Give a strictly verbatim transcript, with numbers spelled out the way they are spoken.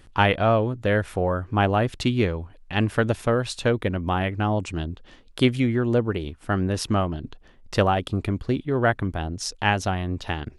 I owe, therefore, my life to you, and for the first token of my acknowledgment, give you your liberty from this moment, till I can complete your recompense as I intend.